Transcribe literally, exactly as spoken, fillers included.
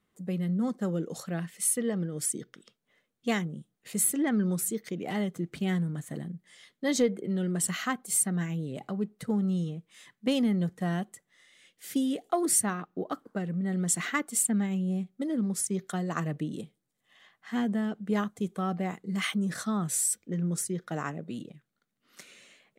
بين النوتة والأخرى في السلم الموسيقي. يعني في السلم الموسيقي لآلة البيانو مثلا نجد أنه المساحات السمعية أو التونية بين النوتات في أوسع وأكبر من المساحات السمعية من الموسيقى العربية. هذا بيعطي طابع لحني خاص للموسيقى العربية.